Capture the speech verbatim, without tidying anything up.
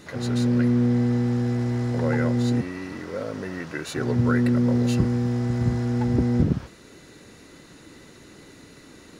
consistently. Although you don't see, uh, maybe you do see a little break in the bubbles.